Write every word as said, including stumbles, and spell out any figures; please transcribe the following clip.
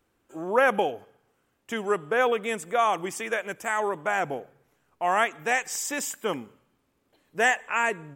rebel, to rebel against God. We see that in the Tower of Babel. All right? That system, that